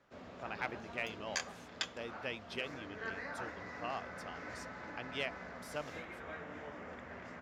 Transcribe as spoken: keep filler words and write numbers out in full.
kind of having the game off. They, they genuinely tore them apart at times, and yet some of them